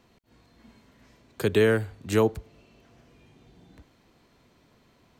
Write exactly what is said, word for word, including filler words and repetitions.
Kader Diop.